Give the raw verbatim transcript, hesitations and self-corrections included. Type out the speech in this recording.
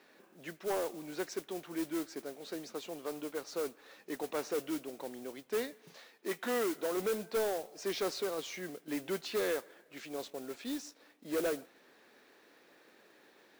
Du point où nous acceptons tous les deux que c'est un conseil d'administration de vingt-deux personnes et qu'on passe à deux, donc en minorité, et que dans le même temps, ces chasseurs assument les deux tiers du financement de l'office, il y a là une